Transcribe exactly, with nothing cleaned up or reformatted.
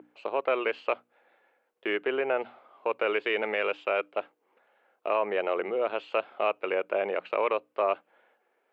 hotellissa. Tyypillinen hotelli siinä mielessä, että aamiainen oli myöhässä. Ajattelin, että en jaksa odottaa.